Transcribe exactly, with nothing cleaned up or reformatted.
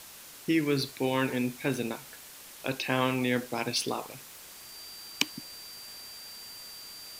He was born in Pezinok, a town near Bratislava.